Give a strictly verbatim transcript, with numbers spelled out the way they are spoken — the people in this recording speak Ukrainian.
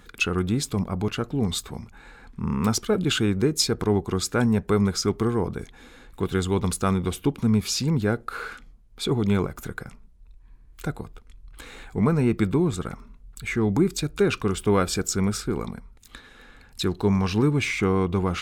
чародійством або чаклунством. Насправді ж йдеться про використання певних сил природи, котрі згодом стануть доступними всім, як сьогодні електрика. Так от, у мене є підозра, що убивця теж користувався цими силами. Цілком можливо, що до вашої